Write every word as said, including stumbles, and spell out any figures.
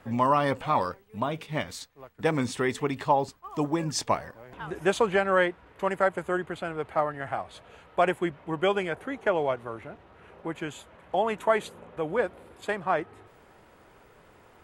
Mariah Power, Mike Hess, demonstrates what he calls the Windspire. This will generate twenty-five to thirty percent of the power in your house. But if we, we're building a three kilowatt version, which is only twice the width, same height,